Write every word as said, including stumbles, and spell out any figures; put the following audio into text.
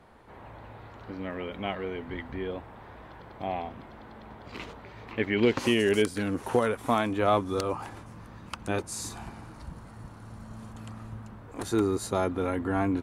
It's not really, not really a big deal. Um, if you look here, it is doing quite a fine job though. That's, this is the side that I grinded.